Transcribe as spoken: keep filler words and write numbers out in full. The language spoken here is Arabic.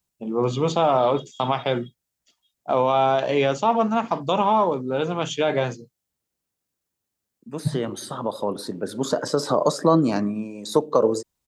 البسبوسة قلت طعمها حلو. هو هي صعبة إن أنا أحضرها ولا لازم أشتريها جاهزة؟ بص، هي مش صعبة خالص. البسبوسة أساسها أصلا يعني سكر وزيت.